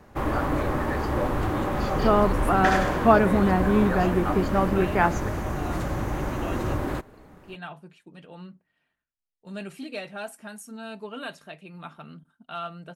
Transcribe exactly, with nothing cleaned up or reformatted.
تا کار هنری و یک کتابی که از gehen auch wirklich gut mit um. Und wenn du viel Geld hast, kannst du eine Gorilla-Tracking machen. Ähm, das